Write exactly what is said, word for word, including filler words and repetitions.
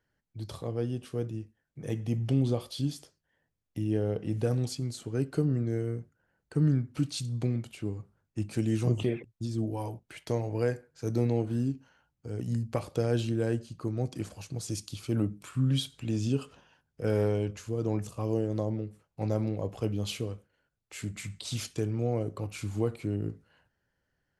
de travailler, tu vois, des, avec des bons artistes et, euh, et d'annoncer une soirée comme une, comme une petite bombe, tu vois. Et que les gens Ok. disent, waouh, putain, en vrai, ça donne envie. Euh, ils partagent, ils like, ils commentent. Et franchement, c'est ce qui fait le plus plaisir, euh, tu vois, dans le travail en amont. En amont. Après, bien sûr, tu, tu kiffes tellement euh, quand tu vois que